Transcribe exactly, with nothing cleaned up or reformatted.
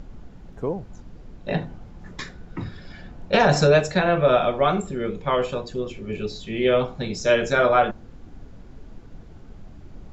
Cool. Yeah. Yeah, so that's kind of a, a run through of the PowerShell tools for Visual Studio. Like you said, it's got a lot of